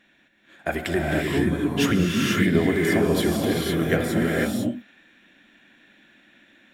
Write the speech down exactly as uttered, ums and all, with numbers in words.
Avec l'aide de Côme, Schwindy fit le redescendre sur terre, le garçon errant.